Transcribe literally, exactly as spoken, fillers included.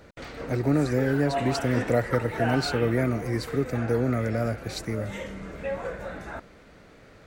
Algunas de ellas visten el traje regional segoviano y disfrutan de una velada festiva.